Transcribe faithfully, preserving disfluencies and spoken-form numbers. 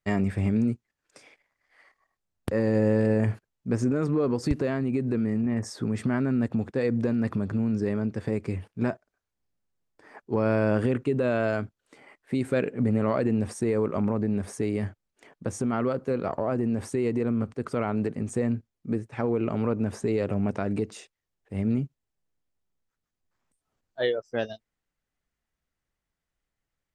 يعني فاهمني. آه بس ده نسبة بسيطة يعني جدا من الناس، ومش معنى انك مكتئب ده انك مجنون زي ما انت فاكر، لا. وغير كده في فرق بين العقد النفسية والأمراض النفسية. بس مع الوقت العقد النفسية دي لما بتكتر عند الإنسان بتتحول لأمراض نفسية لو ما اتعالجتش. فاهمني؟ ايوه فعلا.